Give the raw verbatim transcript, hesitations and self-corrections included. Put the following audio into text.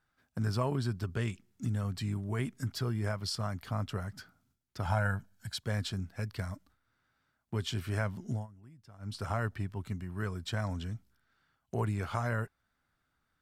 And there's always a debate, you know, do you wait until you have a signed contract to hire expansion headcount, which if you have long lead times to hire people can be really challenging, or do you hire